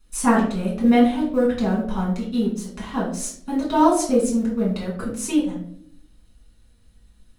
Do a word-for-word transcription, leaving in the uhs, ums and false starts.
Saturday the men had worked down upon the eaves of the house, and the dolls facing the window could see them.